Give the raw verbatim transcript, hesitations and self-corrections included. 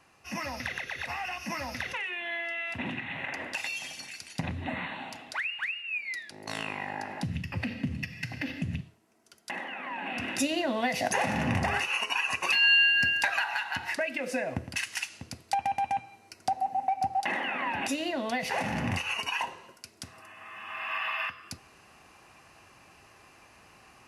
Pull up, all up, pull up. Delicious. Make yourself. Delicious.